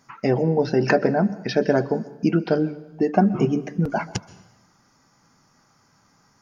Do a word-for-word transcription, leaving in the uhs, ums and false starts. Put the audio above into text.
Egungo sailkapena, esaterako, hiru taldetan egiten da.